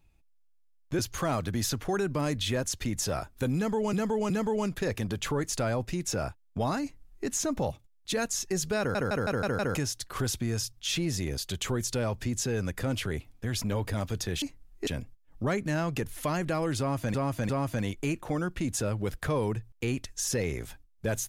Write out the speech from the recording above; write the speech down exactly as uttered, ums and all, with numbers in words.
This proud to be supported by Jets Pizza, the number one, number one, number one pick in Detroit-style pizza. Why? It's simple. Jets is better, better, better, better, better. Biggest, crispiest, cheesiest Detroit-style pizza in the country. There's no competition. Right now, get five dollars off and off and off any eight-corner pizza with code eight save. That's